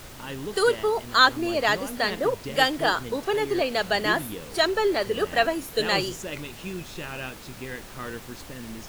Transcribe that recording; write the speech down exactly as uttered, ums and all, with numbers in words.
తూర్పు ఆగ్నేయ రాజస్థాన్ లో గంగా ఉపనదులైన బనాస్, చంబల్ నదులు ప్రవహిస్తున్నాయి.